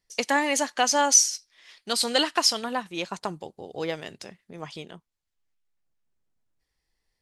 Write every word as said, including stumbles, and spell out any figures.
Están en esas casas, no son de las casonas las viejas tampoco, obviamente, me imagino.